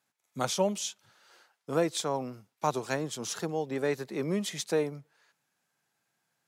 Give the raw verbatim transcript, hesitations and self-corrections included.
Maar soms weet zo'n pathogeen, zo'n schimmel, die weet het immuunsysteem